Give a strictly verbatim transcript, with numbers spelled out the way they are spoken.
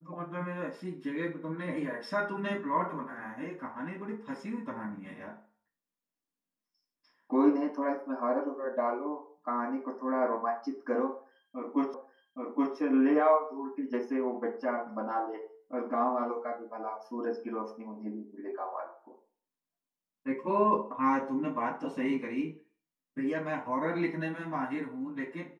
तो मतलब ऐसी जगह पे तुमने ऐसा तुमने प्लॉट बनाया है, ये कहानी बड़ी फंसी हुई कहानी है यार। कोई नहीं, थोड़ा इसमें हॉरर वगैरह डालो, कहानी को थोड़ा रोमांचित करो, और कुछ और कुछ ले आओ ढूंढ के, जैसे वो बच्चा बना ले, और गांव वालों का भी भला हो, सूरज की रोशनी उन्हें भी मिले गांव वालों को। देखो, हाँ तुमने बात तो सही करी। भैया मैं हॉरर लिखने में माहिर हूँ, लेकिन